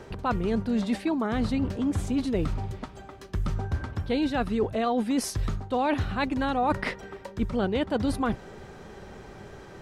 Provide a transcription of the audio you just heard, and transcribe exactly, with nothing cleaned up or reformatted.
equipamentos de filmagem em Sydney. Quem já viu Elvis, Thor Ragnarok e Planeta dos Macacos